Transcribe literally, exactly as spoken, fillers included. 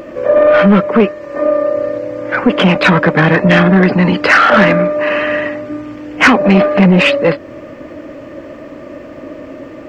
Look, we... We can't talk about it now. There isn't any time. Help me finish this.